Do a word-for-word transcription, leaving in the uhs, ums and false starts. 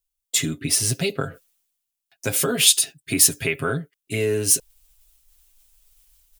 two pieces of paper. The first piece of paper is